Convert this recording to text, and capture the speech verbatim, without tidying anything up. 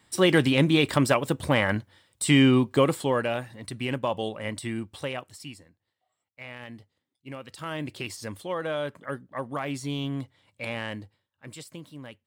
Later, the N B A comes out with a plan to go to Florida and to be in a bubble and to play out the season. And, you know, at the time, the cases in Florida are, are rising. And I'm just thinking, like,